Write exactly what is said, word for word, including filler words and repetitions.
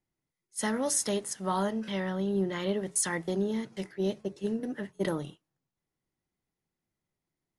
Several states voluntarily united with Sardinia to create the Kingdom of Italy.